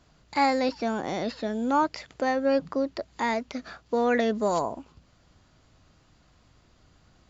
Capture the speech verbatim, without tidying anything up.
Alison is not very good at volleyball.